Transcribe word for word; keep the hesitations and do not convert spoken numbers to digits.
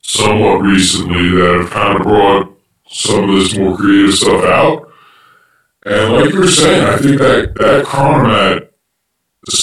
somewhat recently that have kind of brought some of this more creative stuff out. And like you were saying, I think that that Chronomat